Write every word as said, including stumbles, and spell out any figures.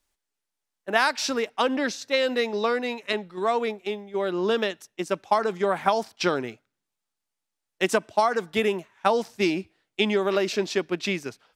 And actually, understanding, learning, and growing in your limits is a part of your health journey. It's a part of getting healthy in your relationship with Jesus.